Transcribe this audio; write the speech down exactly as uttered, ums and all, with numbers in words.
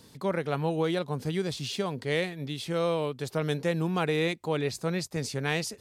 Reclamou hoy al Concello de Xixón que, dixo textualmente, non maree colestones tensionais